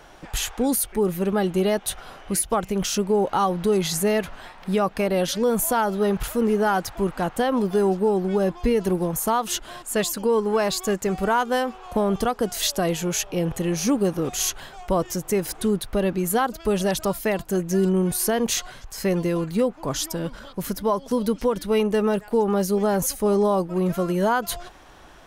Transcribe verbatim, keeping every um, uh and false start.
Expulso por vermelho direto, o Sporting chegou ao dois zero. Gyökeres, lançado em profundidade por Catamo, deu o golo a Pedro Gonçalves. Sexto golo esta temporada, com troca de festejos entre jogadores. Pote teve tudo para bizar depois desta oferta de Nuno Santos, defendeu Diogo Costa. O Futebol Clube do Porto ainda marcou, mas o lance foi logo invalidado.